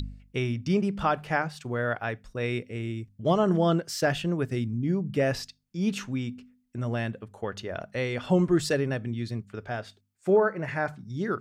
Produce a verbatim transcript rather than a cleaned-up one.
a D and D podcast where I play a one-on-one session with a new guest each week in the land of Kortia, a homebrew setting I've been using for the past four and a half years.